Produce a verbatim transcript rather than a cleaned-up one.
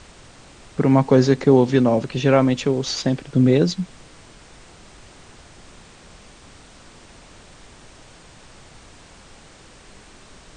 por uma coisa que eu ouvi nova, que geralmente eu ouço sempre do mesmo.